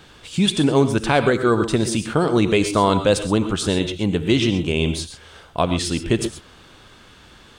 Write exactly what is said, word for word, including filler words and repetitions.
Houston owns the tiebreaker over Tennessee currently based on best win percentage in division games. Obviously, Pittsburgh